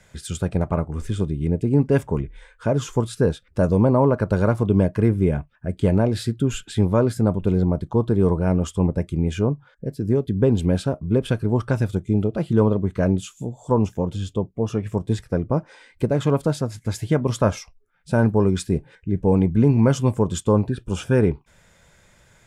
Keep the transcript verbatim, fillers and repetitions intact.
σωστά και να παρακολουθείς το τι γίνεται, γίνεται εύκολη. Χάρη στους φορτιστές. Τα δεδομένα όλα καταγράφονται με ακρίβεια και η ανάλυση τους συμβάλλει στην αποτελεσματικότερη οργάνωση των μετακινήσεων, έτσι, διότι μπαίνεις μέσα, βλέπεις ακριβώς κάθε αυτοκίνητο, τα χιλιόμετρα που έχει κάνει, τους χρόνους φόρτισης, το πόσο έχει φορτίσει κτλ. Και τα έχεις όλα αυτά στα, τα στοιχεία μπροστά σου, σαν υπολογιστή. Λοιπόν, η Blink μέσω των φορτιστών της προσφέρει